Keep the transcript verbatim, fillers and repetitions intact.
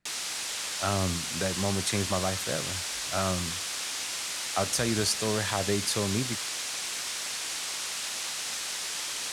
Um, that moment changed my life forever. Um, I'll tell you the story how they told me to